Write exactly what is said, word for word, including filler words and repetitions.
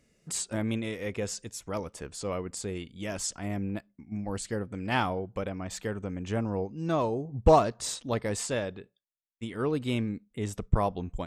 It's, I mean, I guess it's relative. So I would say, yes, I am more scared of them now, but am I scared of them in general? No. But like I said, the early game is the problem point.